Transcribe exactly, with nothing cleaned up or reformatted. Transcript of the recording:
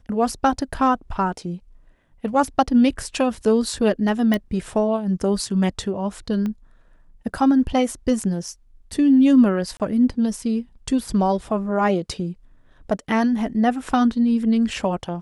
It was but a card party. It was but a mixture of those who had never met before and those who met too often. A commonplace business, too numerous for intimacy, too small for variety. But Anne had never found an evening shorter.